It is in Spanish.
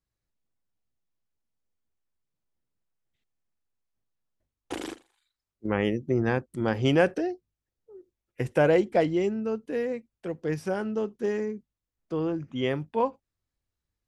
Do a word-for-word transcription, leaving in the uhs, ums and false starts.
Imagínate, imagínate estar ahí cayéndote, tropezándote todo el tiempo.